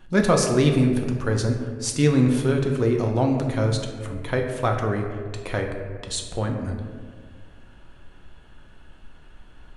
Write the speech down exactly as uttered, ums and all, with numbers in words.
Let us leave him for the present, stealing furtively along the coast from Cape Flattery to Cape Disappointment.